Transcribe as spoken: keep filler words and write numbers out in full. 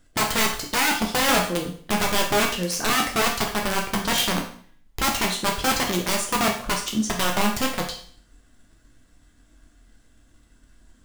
They talked incoherently, and their daughter's uncorrected bodily condition. Peters repeatedly asked other questions about their ticket.